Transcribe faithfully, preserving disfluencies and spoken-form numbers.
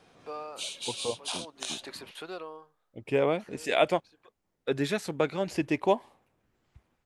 Bah, Pourquoi? franchement, on est juste exceptionnel, hein. Ok, ouais. Et c'est- Après, Attends, je sais pas. euh, déjà son background c'était quoi?